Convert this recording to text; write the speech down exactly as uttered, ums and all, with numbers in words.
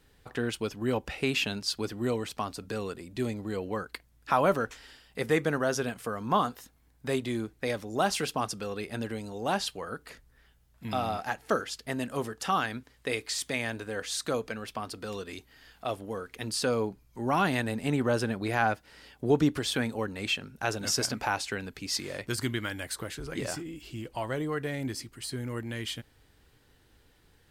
doctors with real patients with real responsibility, doing real work. However, if they've been a resident for a month, they do they have less responsibility and they're doing less work mm. uh, at first. And then over time, they expand their scope and responsibility of work. And so Ryan and any resident we have will be pursuing ordination as an okay. assistant pastor in the P C A. This is going to be my next question. Is like, yeah. is he, he already ordained? Is he pursuing ordination?